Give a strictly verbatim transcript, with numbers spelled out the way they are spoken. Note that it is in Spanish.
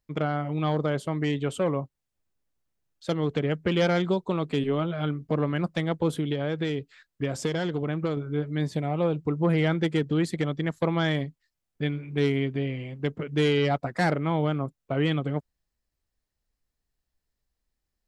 contra una horda de zombies yo solo. O sea, me gustaría pelear algo con lo que yo al, al, por lo menos tenga posibilidades de, de hacer algo. Por ejemplo, de, mencionaba lo del pulpo gigante que tú dices que no tiene forma de, de, de, de, de, de atacar, ¿no? Bueno, está bien, no tengo